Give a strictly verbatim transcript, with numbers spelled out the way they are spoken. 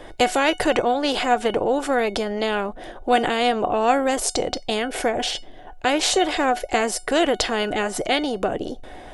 If I could only have it over again now, when I am all rested and fresh, I should have as good a time as anybody.